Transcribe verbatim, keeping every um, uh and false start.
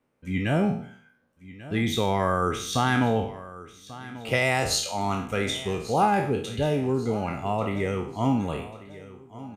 you know. These are simulcast on Facebook Live, but today we're going audio only.